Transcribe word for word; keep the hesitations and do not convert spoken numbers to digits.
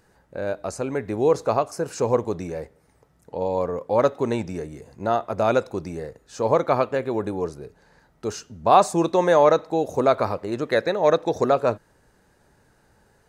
اصل میں ڈیورس کا حق صرف شوہر کو دیا ہے اور عورت کو نہیں دیا، یہ نہ عدالت کو دیا ہے. شوہر کا حق ہے کہ وہ ڈیورس دے. تو بعض صورتوں میں عورت کو خلا کا حق ہے. یہ جو کہتے ہیں نا عورت کو خلا کا